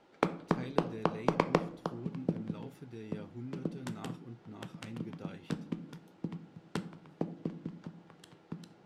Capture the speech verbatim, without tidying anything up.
Teile der Ley-Bucht wurden im Laufe der Jahrhunderte nach und nach eingedeicht.